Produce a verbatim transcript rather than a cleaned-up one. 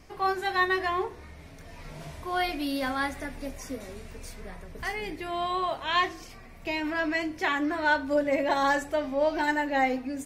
कौन सा गाना गाऊं? कोई भी, आवाज तो आपकी अच्छी है, कुछ भी गा दो। अरे जो आज कैमरामैन चांद नवाब बोलेगा आज तो वो गाना गाएगी।